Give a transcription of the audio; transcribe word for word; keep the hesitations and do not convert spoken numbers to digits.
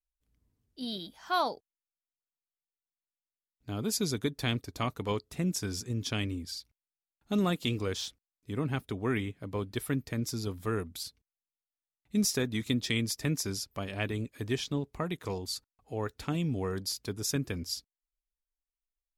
以后. Now this is a good time to talk about tenses in Chinese. Unlike English, you don't have to worry about different tenses of verbs. Instead, you can change tenses by adding additional particles or time words to the sentence.